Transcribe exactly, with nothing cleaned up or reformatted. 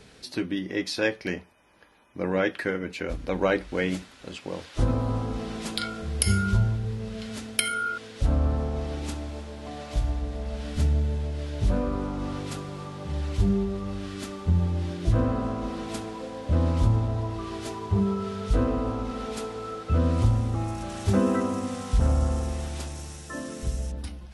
to be exactly the right curvature, the right way as well.